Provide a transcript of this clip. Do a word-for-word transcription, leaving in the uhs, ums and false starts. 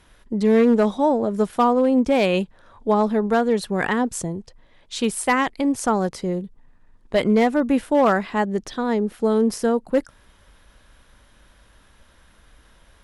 During the whole of the following day, while her brothers were absent, she sat in solitude, but never before had the time flown so quickly.